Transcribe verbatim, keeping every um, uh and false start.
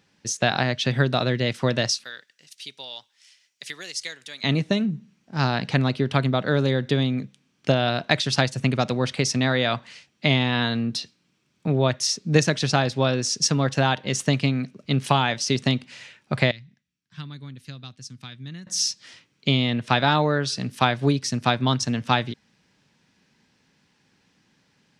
is that I actually heard the other day for this, for if people, if you're really scared of doing anything, uh, kind of like you were talking about earlier, doing the exercise to think about the worst case scenario. And what this exercise was similar to that is thinking in five. So you think, okay, how am I going to feel about this in five minutes, in five hours, in five weeks, in five months, and in five years?